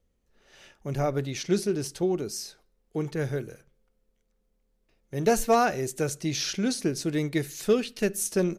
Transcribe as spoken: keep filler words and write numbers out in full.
und habe die Schlüssel des Todes und der Hölle. Wenn das wahr ist, dass die Schlüssel zu den gefürchtetsten